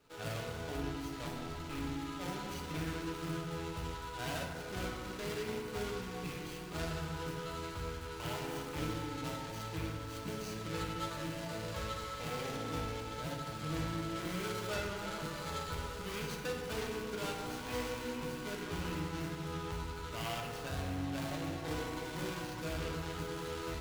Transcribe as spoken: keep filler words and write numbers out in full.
Daar zijn wij opgesteld